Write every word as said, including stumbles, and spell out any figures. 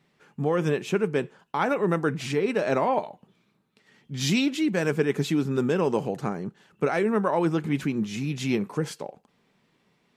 more than it should have been. I don't remember Jada at all. Gigi benefited because she was in the middle the whole time, but I remember always looking between Gigi and Crystal.